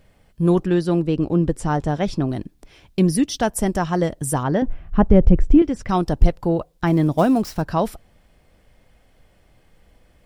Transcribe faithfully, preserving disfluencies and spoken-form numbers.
Notlösung wegen unbezahlter Rechnungen. Im Südstadtcenter Halle Saale hat der Textildiscounter Pepco einen Räumungsverkauf